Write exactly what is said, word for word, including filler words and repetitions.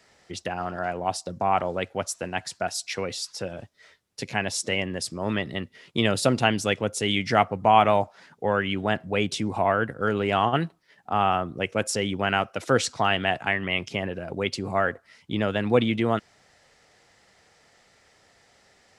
down or I lost a bottle, like what's the next best choice to to kind of stay in this moment. And, you know, sometimes like, let's say you drop a bottle or you went way too hard early on. Um, like, let's say you went out the first climb at Ironman Canada way too hard, you know, then what do you do on